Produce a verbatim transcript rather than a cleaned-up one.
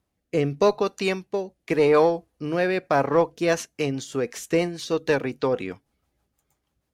En poco tiempo creó nueve parroquias en su extenso territorio.